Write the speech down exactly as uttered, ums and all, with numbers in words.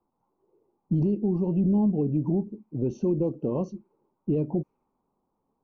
Il est aujourd'hui membre du groupe The So Doctors et accompagne